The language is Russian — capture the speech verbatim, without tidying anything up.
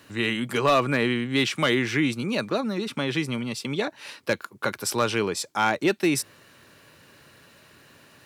главная вещь моей жизни. Нет, главная вещь моей жизни у меня семья, так как-то сложилось. А это